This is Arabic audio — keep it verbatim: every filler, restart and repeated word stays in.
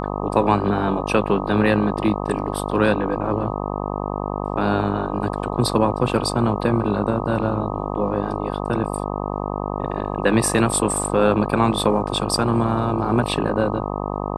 وطبعا ماتشاته قدام ريال مدريد الأسطورية اللي بيلعبها. فإنك تكون سبعتاشر سنة وتعمل الأداء ده، لا الموضوع يعني يختلف. ده ميسي نفسه في ما كان عنده سبعتاشر سنة ما ما عملش الأداء ده.